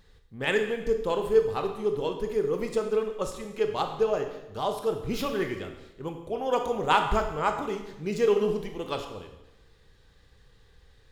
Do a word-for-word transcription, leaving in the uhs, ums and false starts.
ম্যানেজমেন্টের তরফে ভারতীয় দল থেকে রবিচন্দ্রন অশ্বিনকে বাদ দেওয়ায় গাওস্কর ভীষণ রেগে যান এবং কোনো রকম রাগঢাক না করেই নিজের অনুভূতি প্রকাশ করেন।